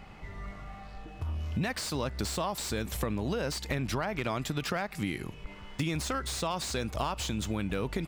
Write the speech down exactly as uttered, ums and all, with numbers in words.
Next, select a soft synth from the list and drag it onto the track view. The Insert Soft Synth Options window contains